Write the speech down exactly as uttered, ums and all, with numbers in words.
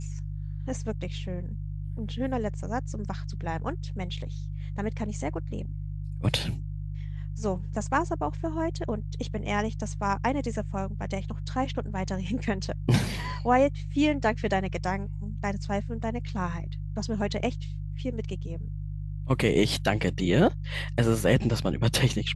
Ist wirklich schön. Ein schöner letzter Satz, um wach zu bleiben und menschlich. Damit kann ich sehr gut leben. Gut. So, das war es aber auch für heute und ich bin ehrlich, das war eine dieser Folgen, bei der ich noch drei Stunden weiterreden könnte. Wyatt, vielen Dank für deine Gedanken, deine Zweifel und deine Klarheit. Du hast mir heute echt viel mitgegeben. Okay, ich danke dir. Es ist selten, dass man über Technik